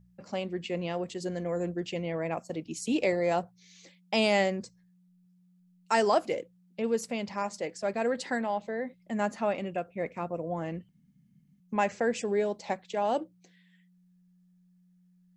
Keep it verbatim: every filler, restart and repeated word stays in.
McLean, Virginia, which is in the Northern Virginia, right outside of D C area. And I loved it. It was fantastic. So I got a return offer, and that's how I ended up here at Capital One. My first real tech job,